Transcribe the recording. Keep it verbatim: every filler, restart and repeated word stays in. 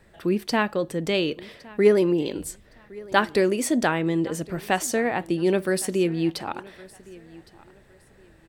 we've tackled to date really means. Doctor Lisa Diamond is a professor at the University of Utah.